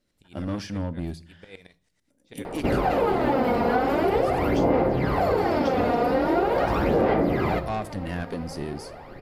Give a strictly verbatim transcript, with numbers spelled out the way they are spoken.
emotional abuse. It, it, what often happens is